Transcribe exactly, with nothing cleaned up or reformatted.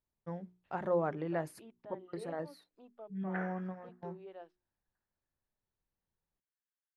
¿no? A robarle O sea, las y tan cosas. lejos mi papá No, no, que no. tuvieras.